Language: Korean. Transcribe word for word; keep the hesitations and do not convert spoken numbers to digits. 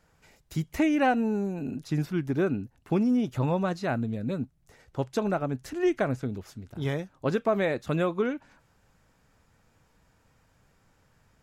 디테일한 진술들은 본인이 경험하지 않으면은 법정 나가면 틀릴 가능성이 높습니다. 예. 어젯밤에 저녁을